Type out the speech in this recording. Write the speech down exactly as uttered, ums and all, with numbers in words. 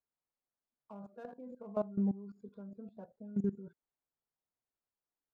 "Ostatnie słowa wymówił syczącym szeptem z